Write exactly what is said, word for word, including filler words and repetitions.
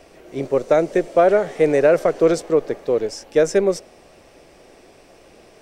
Importante para generar factores protectores. ¿Qué hacemos